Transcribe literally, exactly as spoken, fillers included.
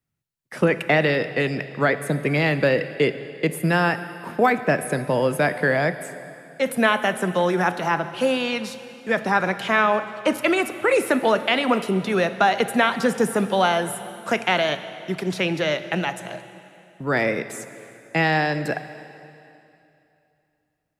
click edit and write something in, but it it's not quite that simple. Is that correct? It's not that simple. You have to have a page. You have to have an account. It's, I mean, it's pretty simple. Like, anyone can do it, but it's not just as simple as click edit. You can change it, and that's it. Right. And